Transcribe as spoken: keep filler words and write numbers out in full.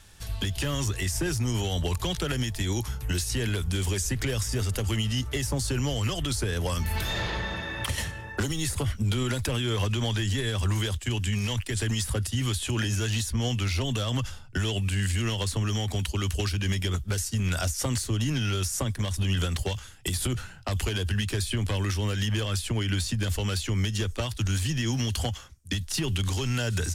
Les quinze et seize novembre. Quant à la météo, le ciel devrait s'éclaircir cet après-midi essentiellement au nord de Sèvres. Le ministre de l'Intérieur a demandé hier l'ouverture d'une enquête administrative sur les agissements de gendarmes lors du violent rassemblement contre le projet de méga-bassine à Sainte-Soline le cinq mars deux mille vingt-trois. Et ce, après la publication par le journal Libération et le site d'information Mediapart de vidéos montrant des tirs de grenades